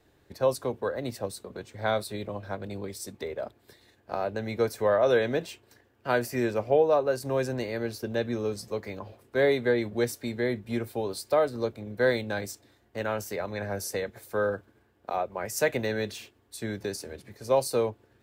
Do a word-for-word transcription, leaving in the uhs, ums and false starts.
your telescope or any telescope that you have, so you don't have any wasted data. Uh, then we go to our other image. Obviously, there's a whole lot less noise in the image. The nebula is looking very, very wispy, very beautiful. The stars are looking very nice. And honestly, I'm going to have to say I prefer uh, my second image to this image, because also